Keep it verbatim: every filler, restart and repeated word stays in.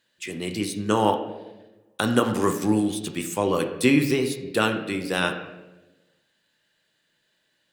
And it is not a number of rules to be followed. Do this, don't do that.